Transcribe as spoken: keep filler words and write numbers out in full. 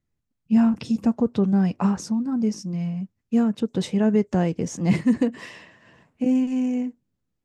いや、聞いたことない。あ、そうなんですね。いや、ちょっと調べたいですね。えー、